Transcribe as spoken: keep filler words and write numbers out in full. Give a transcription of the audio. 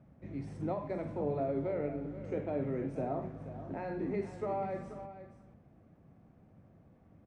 He's not going to fall over and trip over himself, and his strides